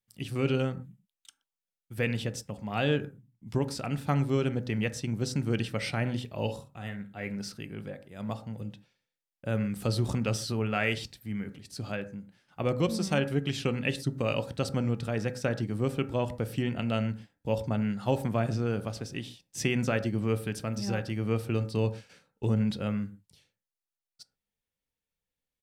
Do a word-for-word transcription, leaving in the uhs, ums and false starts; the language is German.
ich würde, wenn ich jetzt nochmal Brooks anfangen würde mit dem jetzigen Wissen, würde ich wahrscheinlich auch ein eigenes Regelwerk eher machen und ähm, versuchen, das so leicht wie möglich zu halten. Aber GURPS mhm. ist halt wirklich schon echt super, auch dass man nur drei sechsseitige Würfel braucht. Bei vielen anderen braucht man haufenweise, was weiß ich, zehnseitige Würfel, zwanzigseitige ja. Würfel und so. Und ähm,